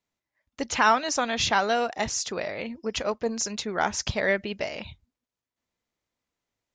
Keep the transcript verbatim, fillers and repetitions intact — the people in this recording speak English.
The town is on a shallow estuary which opens into Rosscarbery Bay.